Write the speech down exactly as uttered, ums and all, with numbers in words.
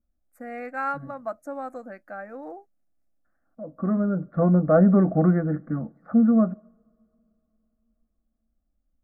제가 네. 한번 맞춰봐도 될까요? 어, 그러면은 저는 난이도를 고르게 될게요. 상중하